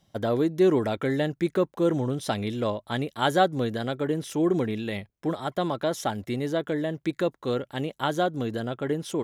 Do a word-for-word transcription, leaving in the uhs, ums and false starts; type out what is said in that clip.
आदावैद्य रोडाकडल्यान pickup कर म्हणून सांगिल्लो आनी आझाद मैदानाकडेन सोड म्हणिल्लें, पूण आतां म्हाका सांतिनेझाकडल्यान पिकअप कर आनी आझाद मैदानाकडेन सोड.